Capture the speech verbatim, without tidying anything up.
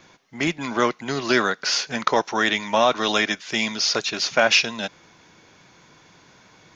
Meaden wrote new lyrics incorporating mod-related themes such as fashion and